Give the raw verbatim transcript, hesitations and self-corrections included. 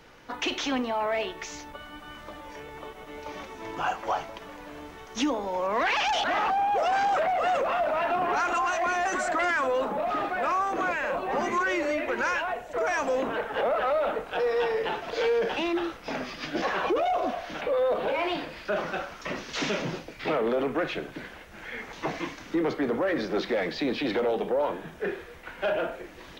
I'll kick you in your eggs. My what? Your eggs! I don't like my eggs scrambled. No, man. Over easy, but not scrambled. Annie. Annie. Well, little Britchen. He must be the brains of this gang, seeing she's got all the brawn.